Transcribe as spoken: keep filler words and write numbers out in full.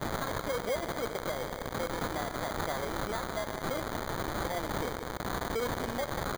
This is